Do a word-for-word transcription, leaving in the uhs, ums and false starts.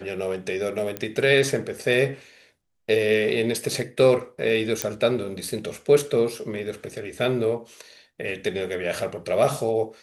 año noventa y dos noventa y tres empecé eh, en este sector, he ido saltando en distintos puestos, me he ido especializando, he tenido que viajar por trabajo,